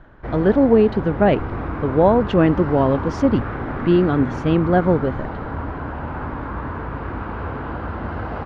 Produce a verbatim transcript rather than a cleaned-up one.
A little way to the right, the wall joined the wall of the city, being on the same level with it.